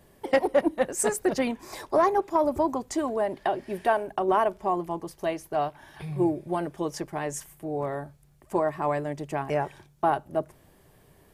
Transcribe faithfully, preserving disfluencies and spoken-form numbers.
Sister Jean. Well, I know Paula Vogel, too, and uh, you've done a lot of Paula Vogel's plays, the, who won a Pulitzer Prize for, for How I Learned to Drive. Yeah. But the